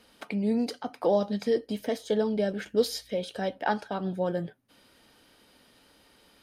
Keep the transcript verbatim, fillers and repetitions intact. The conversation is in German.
genügend Abgeordnete die Feststellung der Beschlussfähigkeit beantragen wollen.